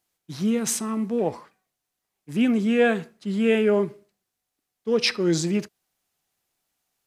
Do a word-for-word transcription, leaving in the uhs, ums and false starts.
є сам Бог. Він є тією точкою, звідки